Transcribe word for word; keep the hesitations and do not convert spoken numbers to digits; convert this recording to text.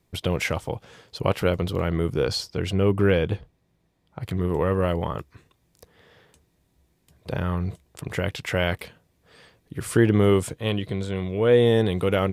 don't shuffle. So watch what happens when I move this. There's no grid. I can move it wherever I want. Down from track to track. You're free to move, and you can zoom way in and go down